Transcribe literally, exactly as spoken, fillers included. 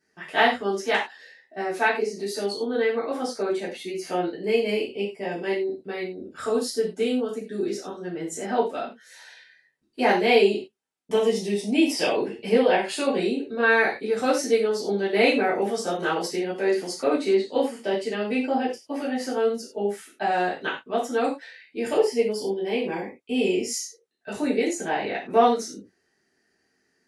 mag krijgen. Want ja, uh, vaak is het dus zo als ondernemer of als coach heb je zoiets van, nee, nee, ik, uh, mijn, mijn grootste ding wat ik doe is andere mensen helpen. Ja, nee, dat is dus niet zo. Heel erg sorry, maar je grootste ding als ondernemer, of als dat nou als therapeut of als coach is, of dat je nou een winkel hebt, of een restaurant, of uh, nou, wat dan ook. Je grootste ding als ondernemer is een goede winst draaien. Want